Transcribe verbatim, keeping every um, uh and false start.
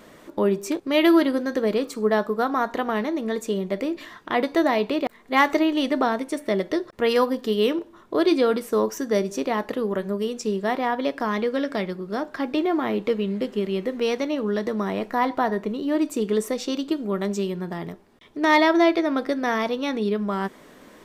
ഒഴിച്ച് മെഴുകുരുകുന്നത് വരെ ചൂടാക്കുക മാത്രമാണ് നിങ്ങൾ ചെയ്യേണ്ടത്. അടുത്തതായിട്ട് രാത്രിയിൽ ഇത് ബാധിച്ച സ്ഥലത്ത് പ്രയോഗിക്കുകയും ഒരു ജോഡി സോക്സ് ധരിച്ച് രാത്രി ഉറങ്ങുകയും ചെയ്യുക. രാവിലെ കാലുകൾ കഴുകുക. കഠിനമായിട്ട് വിണ്ടുകീറിയതും വേദനയുള്ളതുമായ കാൽപാദത്തിന് ഈ ഒരു ചികിത്സ ശരിക്കും ഗുണം ചെയ്യുന്നതാണ്. നാലാമതായിട്ട് നമുക്ക് നാരങ്ങ നീരും